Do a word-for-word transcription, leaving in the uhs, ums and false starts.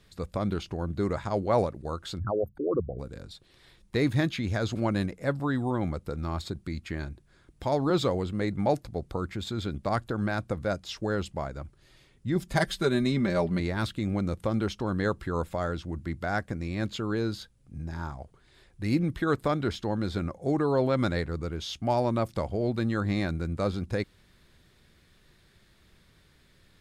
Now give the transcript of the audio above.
the thunderstorm due to how well it works and how affordable it is. Dave Henchy has one in every room at the Nauset Beach Inn. Paul Rizzo has made multiple purchases, and Doctor Matt the Vet swears by them. You've texted and emailed me asking when the Thunderstorm air purifiers would be back, and the answer is now. The Eden Pure Thunderstorm is an odor eliminator that is small enough to hold in your hand and doesn't take